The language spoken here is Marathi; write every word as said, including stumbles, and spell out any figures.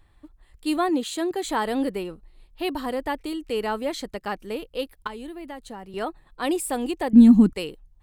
किंवा निःशङ्क शार्ङ्गदेव हे भारतातील तेराव्या शतकातले एक आयुर्वेदाचार्य आणि संगीतज्ञ होते.